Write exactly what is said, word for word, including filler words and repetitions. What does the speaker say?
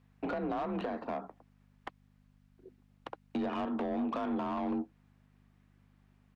उनका नाम क्या था? यार बॉम्ब का नाम